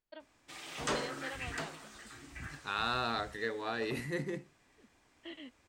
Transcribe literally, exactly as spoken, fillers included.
Pero quería ser más grande. Ah, qué guay.